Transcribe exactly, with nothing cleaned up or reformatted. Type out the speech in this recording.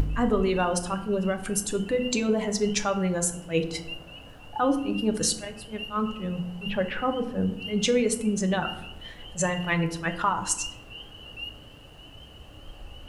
I believe I was talking with reference to a good deal that has been troubling us of late. I was thinking of the strikes we have gone through, which are troublesome and injurious things enough, as I am finding to my cost.